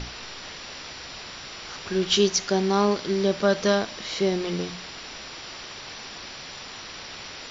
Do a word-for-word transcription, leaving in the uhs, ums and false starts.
включить канал ляпота фэмили